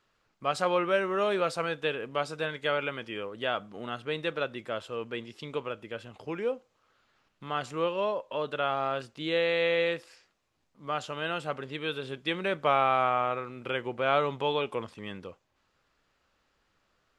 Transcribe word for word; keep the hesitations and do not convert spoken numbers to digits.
Vas a volver, bro, y vas a meter, vas a tener que haberle metido ya unas veinte prácticas o veinticinco prácticas en julio, más luego otras diez más o menos a principios de septiembre para recuperar un poco el conocimiento.